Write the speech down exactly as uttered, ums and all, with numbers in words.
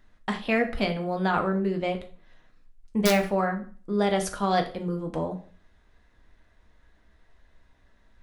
A hairpin will not remove it. Therefore, let us call it immovable.